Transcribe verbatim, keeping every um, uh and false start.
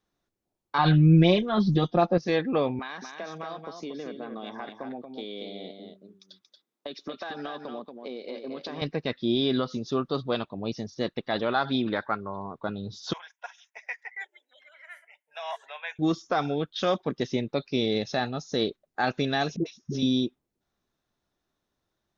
Al menos yo trato de ser lo más calmado posible, ¿verdad? No dejar como que explotar, ¿no? Como eh, eh, mucha gente que aquí los insultos, bueno, como dicen, se te cayó la Biblia cuando, cuando insultas. No, no me gusta mucho porque siento que, o sea, no sé, al final si, si